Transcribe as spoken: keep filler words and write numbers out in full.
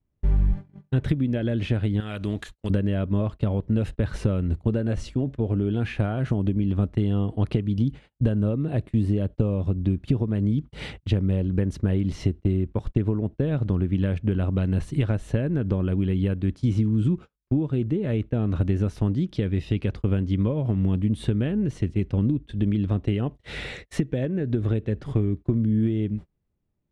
Un tribunal algérien a donc condamné à mort quarante-neuf personnes. Condamnation pour le lynchage en deux mille vingt et un en Kabylie d'un homme accusé à tort de pyromanie. Jamel Ben Smaïl s'était porté volontaire dans le village de l'Arbanas Irassen, dans la wilaya de Tizi Ouzou, pour aider à éteindre des incendies qui avaient fait quatre-vingt-dix morts en moins d'une semaine. C'était en août deux mille vingt et un. Ces peines devraient être commuées